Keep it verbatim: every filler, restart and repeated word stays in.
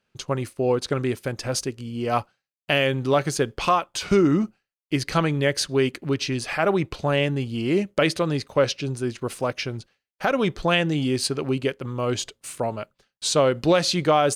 twenty-four. It's going to be a fantastic year. And like I said, part two is coming next week, which is how do we plan the year based on these questions, these reflections? How do we plan the year so that we get the most from it? So bless you guys.